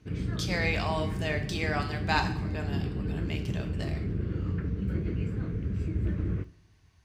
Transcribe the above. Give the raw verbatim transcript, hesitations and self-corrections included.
carry all of their gear on their back. We're gonna we're gonna make it over there.